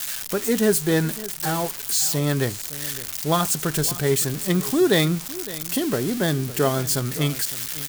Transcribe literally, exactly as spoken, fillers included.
but it has been outstanding. Lots of participation, including Kimbra. You've been drawing some inks